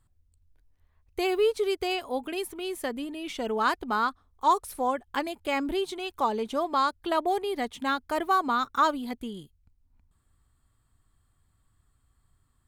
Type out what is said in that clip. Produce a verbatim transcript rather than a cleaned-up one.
તેવી જ રીતે ઓગણીસમી સદીની શરૂઆતમાં ઑક્સફોર્ડ અને કેમ્બ્રિજની કોલેજોમાં ક્લબોની રચના કરવામાં આવી હતી.